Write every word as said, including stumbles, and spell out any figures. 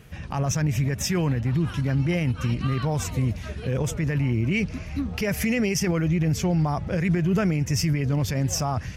alla sanificazione di tutti gli ambienti nei posti eh, ospedalieri, che a fine mese, voglio dire, insomma, ripetutamente si vedono senza